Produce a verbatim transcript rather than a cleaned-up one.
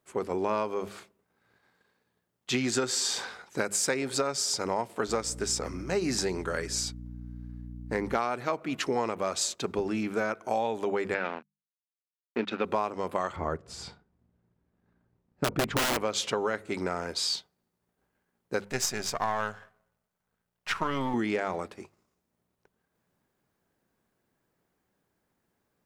for the love of Jesus that saves us and offers us this amazing grace. And God, help each one of us to believe that all the way down into the bottom of our hearts. Help each one of us to recognize that this is our true reality.